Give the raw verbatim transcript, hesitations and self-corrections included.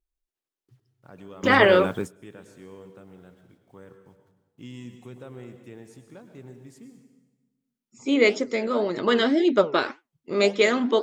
Ayuda a mejorar la Claro. respiración, también al el cuerpo. Y cuéntame, ¿tienes cicla? ¿Tienes bici? Sí, de hecho tengo una. Bueno, es de mi papá. Me queda un poco